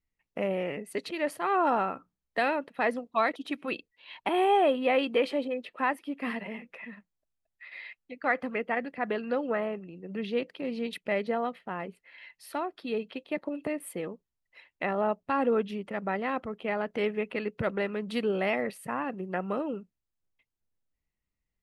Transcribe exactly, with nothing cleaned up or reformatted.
É, você tira só tanto, faz um corte, tipo. e- É, e aí deixa a gente quase que careca. E corta metade do cabelo. Não é, menina. Do jeito que a gente pede, ela faz. Só que aí, o que que aconteceu? Ela parou de trabalhar porque ela teve aquele problema de ler, sabe, na mão.